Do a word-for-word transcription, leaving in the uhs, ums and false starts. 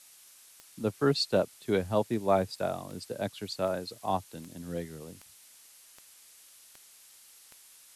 The first step to a healthy lifestyle is to exercise often and regularly.